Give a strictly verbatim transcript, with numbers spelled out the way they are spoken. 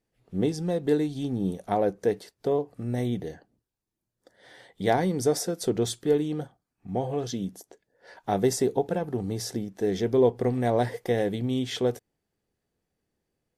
My jsme byli jiní, ale teď to nejde. Já jim zase, co dospělým, mohl říct. A vy si opravdu myslíte, že bylo pro mne lehké vymýšlet